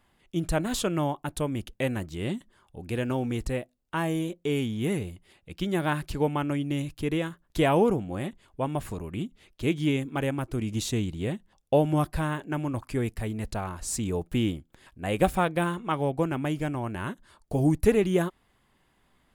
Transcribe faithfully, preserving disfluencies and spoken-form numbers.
International Atomic Energy ũngerenwa umĩte I A E A ikinyaga kigomano-inĩ kiria kia ũrũmwe wa mabũrũri kegie maria maturigicĩirie o mwaka na muno kĩoĩkaine ta C O P na igabanga magongona maiganona kũhutĩrĩria